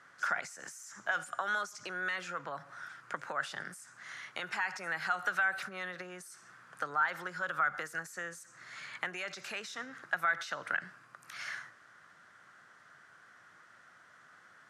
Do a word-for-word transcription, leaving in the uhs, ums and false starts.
crisis of almost immeasurable proportions, impacting the health of our communities, the livelihood of our businesses, and the education of our children.